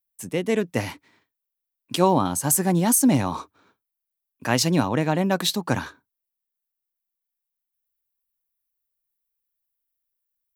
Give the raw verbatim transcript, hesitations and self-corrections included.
出てるって。今日はさすがに休めよ。会社には俺が連絡しとくから。